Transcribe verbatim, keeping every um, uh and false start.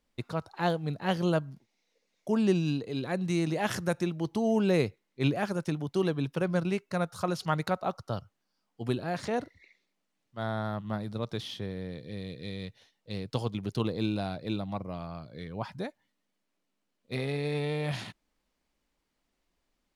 نقاط من اغلب كل الانديه اللي اخذت البطوله اللي اخذت البطوله بالبريمير ليج كانت تخلص مع نقاط اكتر، وبالاخر ما ما قدرتش تاخذ البطوله الا الا مره واحده.